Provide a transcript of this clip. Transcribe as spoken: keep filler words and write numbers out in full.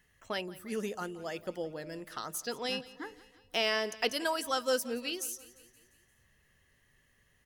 playing really unlikable women constantly. Uh-huh. And I didn't always love those movies.